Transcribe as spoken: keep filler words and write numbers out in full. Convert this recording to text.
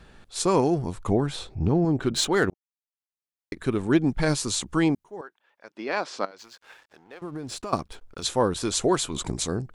So, of course, no one could swear to it. It could have ridden past the Supreme Court at the ass sizes and never been stopped, as far as this horse was concerned.